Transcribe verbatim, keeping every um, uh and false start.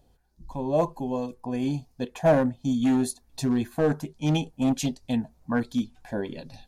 Colloquially, the term he used to refer to any ancient and murky period.